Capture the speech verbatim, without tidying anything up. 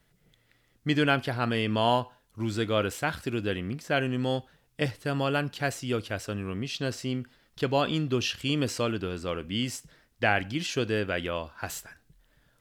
میدونم که همه ما روزگار سختی رو داریم میگذرونیم و احتمالاً کسی یا کسانی رو میشناسیم که با این دشخیم سال دو هزار و بیست درگیر شده و یا هستن.